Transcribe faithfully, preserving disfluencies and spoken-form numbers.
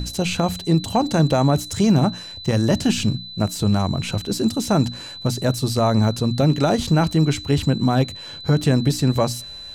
Meisterschaft in Trondheim damals Trainer der lettischen Nationalmannschaft. Ist interessant, was er zu sagen hat. Und dann gleich nach dem Gespräch mit Mike hört ihr ein bisschen was